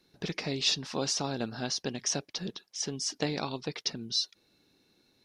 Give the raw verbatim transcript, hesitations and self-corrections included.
Application for asylum has been accepted, since they are victims.